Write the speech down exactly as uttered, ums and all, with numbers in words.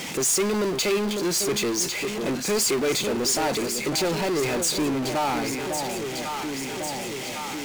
The signalman changed the switches, and Percy waited on the siding until Henry had steamed by.